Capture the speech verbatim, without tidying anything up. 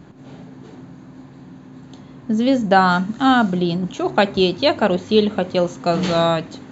Звезда. А, блин, что хотеть? Я карусель хотел сказать.